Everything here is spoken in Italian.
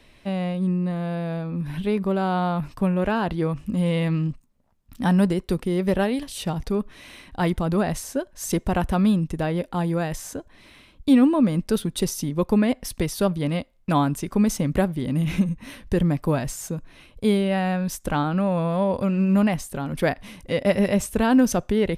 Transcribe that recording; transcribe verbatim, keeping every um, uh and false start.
in eh, regola con l'orario e hanno detto che verrà rilasciato iPadOS separatamente da iOS in un momento successivo, come spesso avviene, no anzi come sempre avviene per macOS. E è strano, non è strano, cioè è, è strano sapere